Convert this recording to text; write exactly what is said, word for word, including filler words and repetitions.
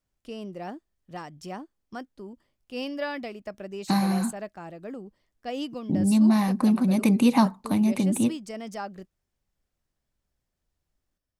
ಕೇಂದ್ರ, ರಾಜ್ಯ ಮತ್ತು ಕೇಂದ್ರಾಡಳಿತ ಪ್ರದೇಶಗಳ À, ಸರಕಾರಗಳು ಕೈಗೊಂಡ nhưng ಸೂಕ್ತ mà Quyên có nhớ ಕ್ರಮಗಳು tình tiết học, ಮತ್ತು có nhớ tình tiết. ಯಶಸ್ವಿ ಜನಜಾಗೃತಿ